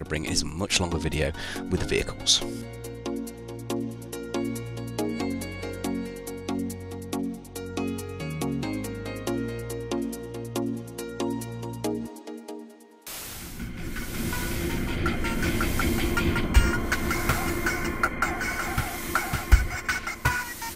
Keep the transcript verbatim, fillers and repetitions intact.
bring is a much longer video with the vehicles.